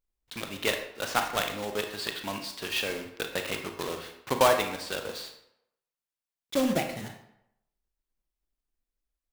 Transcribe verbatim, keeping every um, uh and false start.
ultimately get a satellite in orbit for six months to show that they're capable of providing this service. John Beckner.